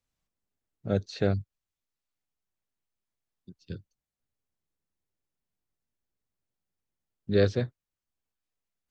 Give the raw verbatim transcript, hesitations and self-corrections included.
अच्छा अच्छा। जैसे?